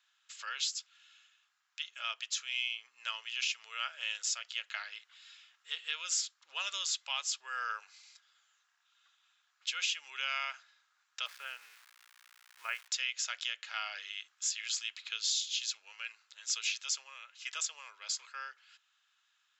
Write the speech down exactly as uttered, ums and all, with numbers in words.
first be, uh, between Naomi Yoshimura and Saki Akai. It, it was one of those spots where Yoshimura doesn't like take Saki Akai seriously because she's a woman, and so she doesn't want to. He doesn't want to wrestle her.